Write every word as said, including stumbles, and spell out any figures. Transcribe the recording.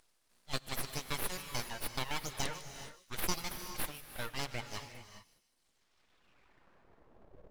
La clasificación de los American posibles es un problema.